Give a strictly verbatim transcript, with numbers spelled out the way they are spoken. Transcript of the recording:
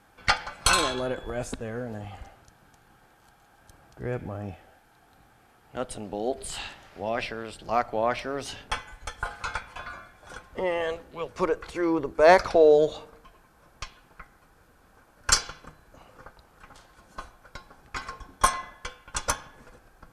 And I let it rest there, and I grab my nuts and bolts, washers, lock washers, and we'll put it through the back hole.